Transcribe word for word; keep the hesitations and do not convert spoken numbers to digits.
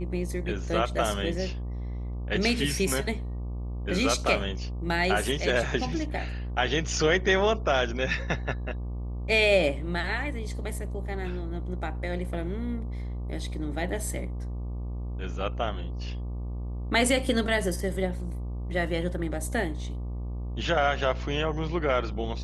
meio exorbitante das coisas. Exatamente. É É meio difícil, difícil, né? né? A gente quer, Exatamente. A mas gente é é, a gente, complicado. a gente sonha e tem vontade, né? É, mas a gente começa a colocar na- no, no- no papel ali e fala, hum, eu acho que não vai dar certo. Exatamente. Mas e aqui no Brasil, você já, já viajou também bastante? Já, já fui em alguns lugares bons.